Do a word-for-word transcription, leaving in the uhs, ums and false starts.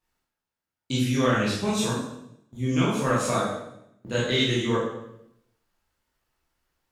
If you are a sponsor, you know for a fact that either you are